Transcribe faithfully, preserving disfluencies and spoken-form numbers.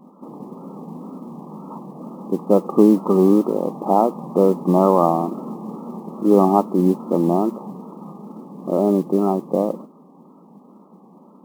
It's a pre-glued attach. There's no, uh, you don't have to use cement or anything like that.